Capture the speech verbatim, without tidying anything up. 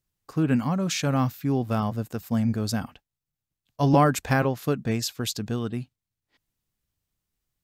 Include an auto shut-off fuel valve if the flame goes out. A large paddle foot base for stability.